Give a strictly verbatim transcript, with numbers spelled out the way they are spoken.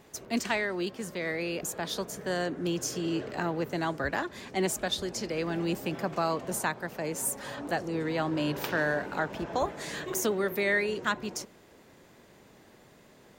This entire week is very special to the Métis uh, within Alberta, and especially today when we think about the sacrifice that Louis Riel made for our people. So we're very happy to